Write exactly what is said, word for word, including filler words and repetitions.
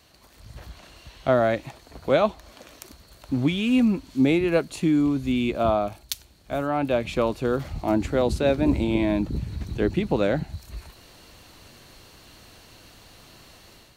All right, well, we made it up to the uh, Adirondack shelter on Trail seven, and there are people there.